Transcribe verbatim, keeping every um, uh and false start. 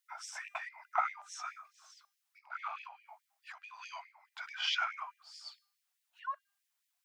seeking answers. Now you belong to the shadows. You